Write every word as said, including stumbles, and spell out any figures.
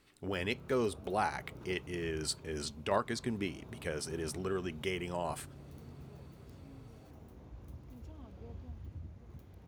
When it goes black, it is as dark as can be because it is literally gating off.